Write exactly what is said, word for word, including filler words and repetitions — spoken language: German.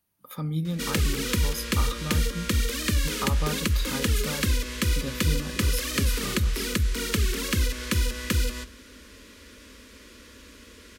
familieneigenen Schloss Achleiten und arbeitet Teilzeit in der Firma ihres Großvaters.